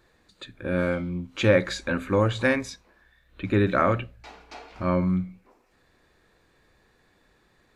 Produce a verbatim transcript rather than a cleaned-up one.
um, jacks and floor stands to get it out. Um,